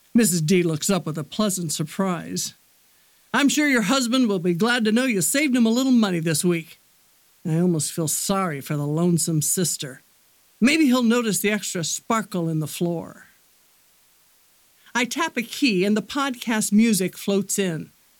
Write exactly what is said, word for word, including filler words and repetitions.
Missus D looks up with a pleasant surprise. I'm sure your husband will be glad to know you saved him a little money this week. I almost feel sorry for the lonesome sister. Maybe he'll notice the extra sparkle in the floor. I tap a key and the podcast music floats in.